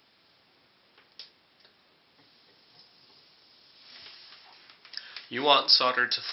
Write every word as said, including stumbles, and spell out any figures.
You want solder to